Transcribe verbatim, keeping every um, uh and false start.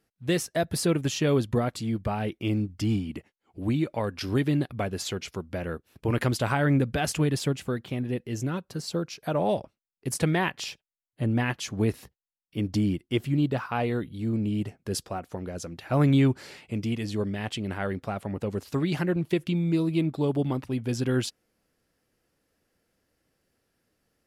This episode of the show is brought to you by Indeed. We are driven by the search for better. But when it comes to hiring, the best way to search for a candidate is not to search at all. It's to match and match with Indeed. If you need to hire, you need this platform, guys. I'm telling you, Indeed is your matching and hiring platform with over three hundred fifty million global monthly visitors.